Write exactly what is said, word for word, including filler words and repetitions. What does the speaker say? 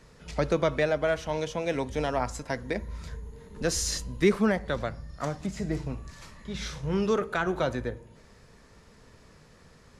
হয়তো বা বেলা বাড়ার সঙ্গে সঙ্গে লোকজন আরও আসতে থাকবে। জাস্ট দেখুন একটাবার আমার পিছে দেখুন কি সুন্দর কারুকাজ এদের।